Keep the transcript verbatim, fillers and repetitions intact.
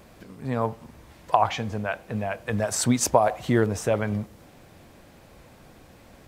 you know, auctions in that in that in that sweet spot here in the seven